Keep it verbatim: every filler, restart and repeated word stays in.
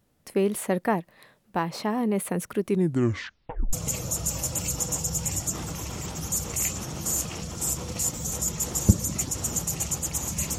twelve સરકાર ભાષા અને સંસ્કૃતિની દ્રષ્ટિ